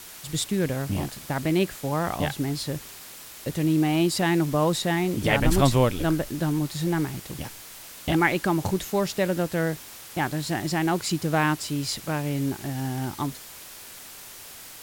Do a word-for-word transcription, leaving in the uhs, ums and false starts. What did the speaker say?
als bestuurder. Ja. Want daar ben ik voor. Als ja. mensen het er niet mee eens zijn of boos zijn. Jij ja, bent dan verantwoordelijk. Moet, dan, dan moeten ze naar mij toe. Ja. Ja. En, maar ik kan me goed voorstellen dat er... Ja, er zijn, zijn ook situaties waarin uh,